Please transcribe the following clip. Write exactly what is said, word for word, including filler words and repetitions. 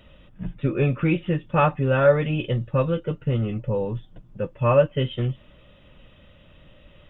To increase his popularity in public opinion polls, the politician